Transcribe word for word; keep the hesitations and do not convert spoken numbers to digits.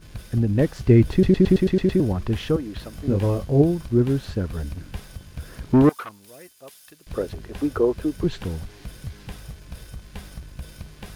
And the next day, too, too, too, too, too, too, want to show you something of our old River Severn. We will come right up to the present if we go through Bristol.